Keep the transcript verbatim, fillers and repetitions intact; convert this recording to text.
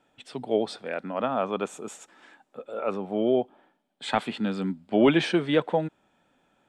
nicht zu groß werden, oder? Also das ist, also wo schaffe ich eine symbolische Wirkung?